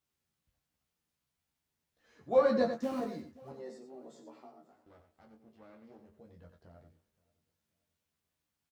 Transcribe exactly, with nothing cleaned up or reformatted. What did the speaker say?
Wewe daktari, Mwenyezi Mungu Subhanahu amekujalia umekuwa ni daktari.